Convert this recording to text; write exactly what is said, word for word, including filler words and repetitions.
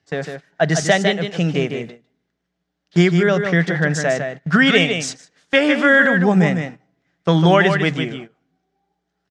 a descendant of King David. Gabriel appeared to her and said, "Greetings, favored woman, the Lord is with you."